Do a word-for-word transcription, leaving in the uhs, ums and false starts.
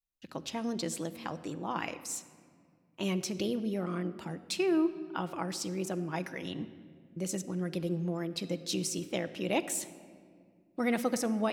Challenges live healthy lives. And today we are on part two of our series on migraine. This is when we're getting more into the juicy therapeutics. We're going to focus on what